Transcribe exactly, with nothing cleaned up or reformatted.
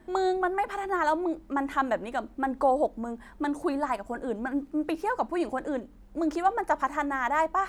มึงมันไม่พัฒนาแล้วมึงมันทำแบบนี้กับมันโกหกมึงมันคุยไลน์กับคนอื่นมันไปเที่ยวกับผู้หญิงคนอื่นมึงคิดว่ามันจะพัฒนาได้ปะ